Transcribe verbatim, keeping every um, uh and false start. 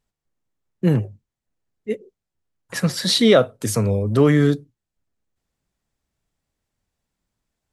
うん。え、その寿司屋ってその、どういう、